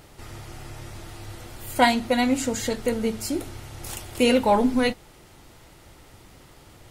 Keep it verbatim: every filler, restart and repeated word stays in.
Frying প্যানে আমি সরষের তেল দিচ্ছি। তেল গরম হয়ে